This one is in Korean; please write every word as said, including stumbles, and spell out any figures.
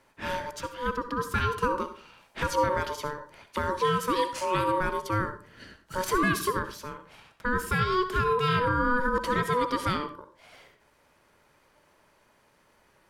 차비에도 또 쌓일 텐데. 하지만 말이죠. 여기에서 이 분란은 말이죠. 벗어날 수가 없어요. 또 쌓일 텐데 뭐 하고 돌아서면 또 쌓이고.